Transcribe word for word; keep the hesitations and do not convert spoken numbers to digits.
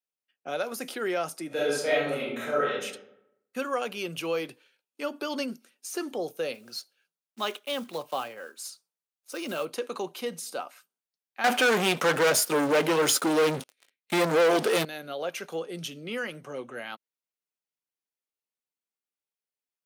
Uh, that was a curiosity that, that his family encouraged. Kutaragi enjoyed, you know, building simple things, like amplifiers. So, you know, typical kid stuff. After he progressed through regular schooling, he enrolled in an electrical engineering program.